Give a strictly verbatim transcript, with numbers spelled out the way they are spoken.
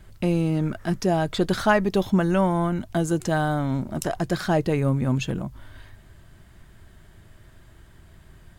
אתה, כשאתה חי בתוך מלון, אז אתה, אתה, אתה חי את היום-יום שלו.